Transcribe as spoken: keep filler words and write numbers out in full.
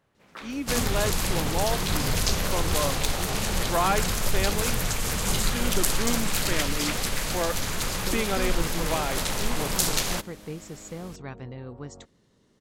Even led to a lawsuit from the bride's family to the groom's family for being unable to provide. Separate basis sales revenue was